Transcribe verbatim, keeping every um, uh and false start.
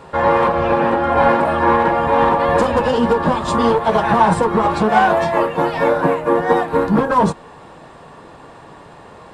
Don't forget you can catch me at the Castle Club tonight.